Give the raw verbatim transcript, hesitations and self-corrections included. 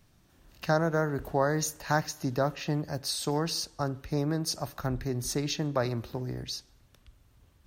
Canada requires tax deduction at source on payments of compensation by employers.